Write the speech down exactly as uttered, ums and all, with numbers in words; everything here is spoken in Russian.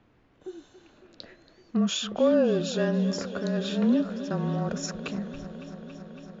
мужское и женское жених заморский.